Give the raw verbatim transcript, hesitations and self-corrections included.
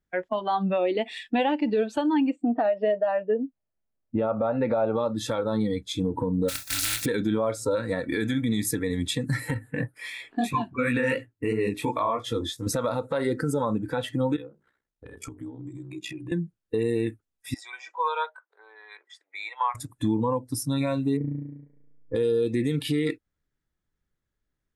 falan böyle. Merak ediyorum, sen hangisini tercih ederdin? Ya ben de galiba dışarıdan yemekçiyim o konuda. Ödül varsa, yani bir ödül günüyse benim için çok böyle e, çok ağır çalıştım. Mesela ben, hatta yakın zamanda birkaç gün oluyor. E, çok yoğun bir gün geçirdim. E, fizyolojik olarak e, işte beynim artık durma noktasına geldi. E, dedim ki